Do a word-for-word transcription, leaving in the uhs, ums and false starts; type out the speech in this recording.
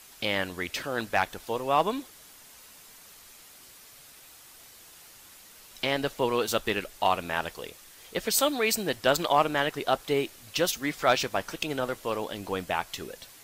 and return back to photo album. And the photo is updated automatically. If for some reason that doesn't automatically update, just refresh it by clicking another photo and going back to it.